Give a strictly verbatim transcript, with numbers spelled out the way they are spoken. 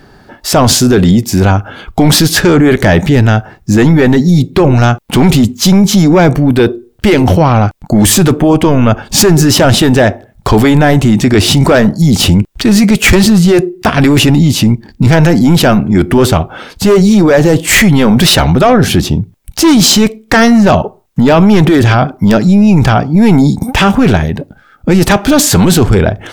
上司的离职啦，公司策略的改变啦，人员的异动啦，总体经济外部的变化啦，股市的波动啦，甚至像现在 COVID 十九 这个新冠疫情，这是一个全世界大流行的疫情，你看它影响有多少，这些意外在去年我们都想不到的事情，这些干扰你要面对它，你要因应它，因为你它会来的，而且它不知道什么时候会来，